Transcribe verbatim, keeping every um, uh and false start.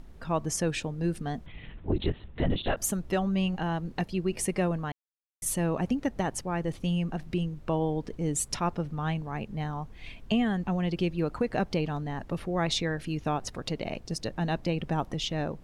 called The Social Movement. We just finished up some filming um, a few weeks ago in my So I think that that's why the theme of being bold is top of mind right now. And I wanted to give you a quick update on that before I share a few thoughts for today, just an update about the show.